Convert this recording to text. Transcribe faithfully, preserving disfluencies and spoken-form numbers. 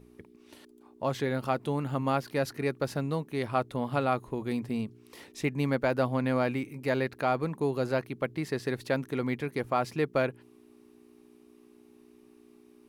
Australian खातून Hamas के अस्करियत पसंदों के हाथों हलाक हो गई थीं। सिडनी में पैदा होने वाली गैलेट कार्बन को गजा की पट्टी से सिर्फ चंद किलोमीटर के फासले पर